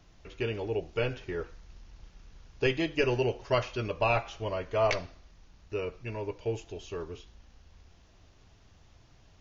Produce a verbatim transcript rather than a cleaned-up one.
It's getting a little bent here. They did get a little crushed in the box when I got them, the, you know, the Postal Service.